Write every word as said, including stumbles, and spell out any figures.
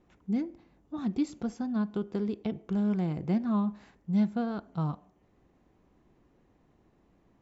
then !wah! this person ah totally act blur leh then hor never uh